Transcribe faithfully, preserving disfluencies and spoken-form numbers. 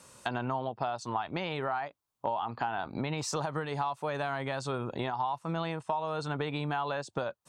and a normal person like me, right? Or I'm kind of mini celebrity halfway there, I guess, with, you know, half a million followers and a big email list, but